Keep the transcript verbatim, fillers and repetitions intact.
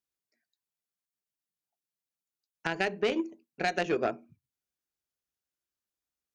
A gat vell, rata jove.